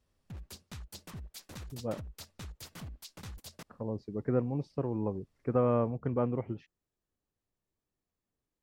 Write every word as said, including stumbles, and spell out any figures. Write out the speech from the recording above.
يبقى خلاص، يبقى كده المونستر والابيض كده. ممكن بقى نروح للش...